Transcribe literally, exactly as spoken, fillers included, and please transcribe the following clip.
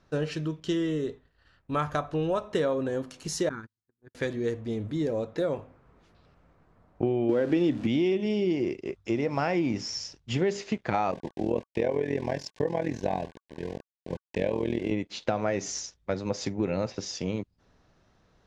interessante do que marcar para um hotel, né? O que que você acha? Prefere o Airbnb ao hotel? O Airbnb, ele, ele é mais diversificado. O hotel, ele é mais formalizado, entendeu? O hotel, ele, ele te dá mais, mais uma segurança, assim.